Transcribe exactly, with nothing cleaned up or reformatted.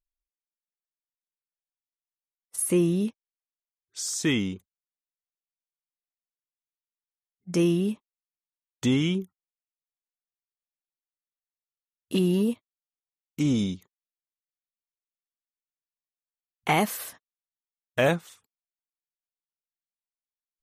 C C D D E E F F